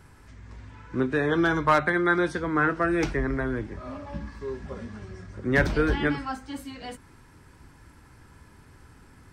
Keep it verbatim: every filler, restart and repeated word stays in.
എന്നിട്ട് എങ്ങനെയായിരുന്നു പാട്ട് എങ്ങനെയാന്ന് വെച്ചാൽ മഴപ്പഴം ചോദിക്കാം എങ്ങനെയാന്ന് ചോദിക്കാം. ഇനി അടുത്തത്